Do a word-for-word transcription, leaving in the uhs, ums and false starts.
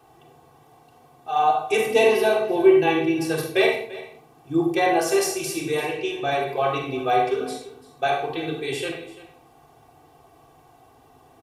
Uh, if there is a COVID nineteen suspect, you can assess the severity by recording the vitals, by putting the patient